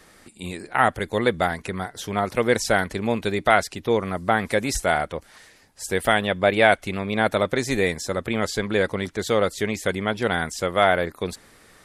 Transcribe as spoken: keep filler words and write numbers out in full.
apre con le banche, ma su un altro versante il Monte dei Paschi torna Banca di Stato. Stefania Bariatti nominata alla presidenza, la prima assemblea con il Tesoro azionista di maggioranza, vara il Consiglio